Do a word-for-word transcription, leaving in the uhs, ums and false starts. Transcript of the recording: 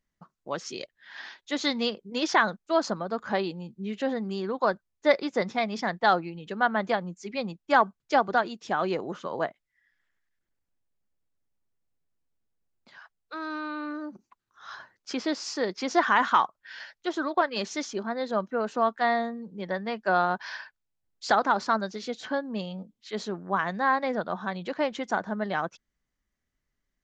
活写，就是你你想做什么都可以，你你就是你如果这一整天你想钓鱼，你就慢慢钓，你即便你钓钓不到一条也无所谓。嗯，其实是，其实还好，就是如果你是喜欢那种，比如说跟你的那个小岛上的这些村民就是玩啊那种的话，你就可以去找他们聊天。